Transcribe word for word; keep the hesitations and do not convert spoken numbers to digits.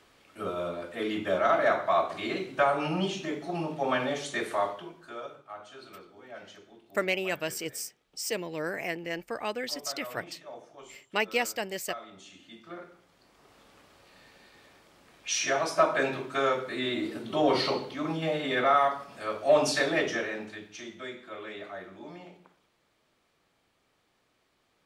eliberarea patriei, dar nici de cum nu pomenește faptul că acest război a început cu... For many of us it's similar, and then for others it's different. My guest on this episode... Și asta pentru că douăzeci și opt iunie era o înțelegere între cei doi călăi ai lumii,